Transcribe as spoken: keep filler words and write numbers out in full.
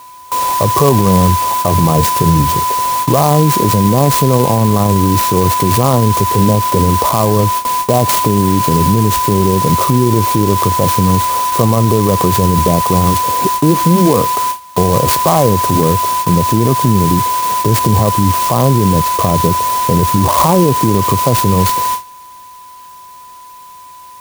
a program of Mice to Music. RISE is a national online resource designed to connect and empower backstage and administrative and creative theater professionals from underrepresented backgrounds. If you work or aspire to work in the theater community, this can help you find your next project. And if you hire theater professionals,